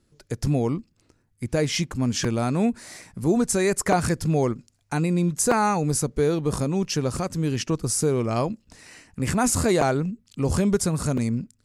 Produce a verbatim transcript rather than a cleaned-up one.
אתמול, איתי שיקמן שלנו, והוא מצייץ כך אתמול. אני נמצא, הוא מספר, בחנות של אחת מרשתות הסלולר. נכנס חייל, לוחם בצנחנים,